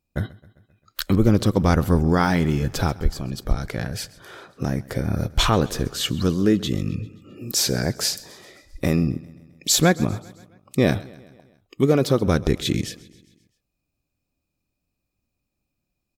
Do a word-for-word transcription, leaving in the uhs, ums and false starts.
And we're going to talk about a variety of topics on this podcast, like uh, politics, religion, sex, and smegma. Yeah, we're going to talk about dick cheese.